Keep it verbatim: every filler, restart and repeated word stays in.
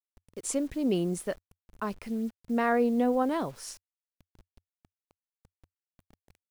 It simply means that I can marry no one else.